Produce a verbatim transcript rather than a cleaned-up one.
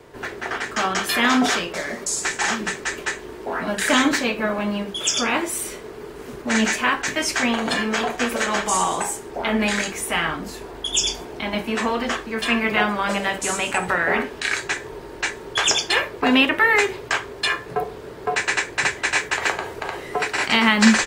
called a sound shaker. Well, a sound shaker, when you press, when you tap the screen, you make these little balls and they make sounds. And if you hold it, your finger down long enough, you'll make a bird. We made a bird. And